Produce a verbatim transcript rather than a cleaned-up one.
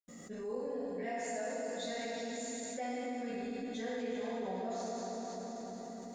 Vaughn, Blackstock, Jadakiss, Stanley Tweedy, John Legend ou encore Sting.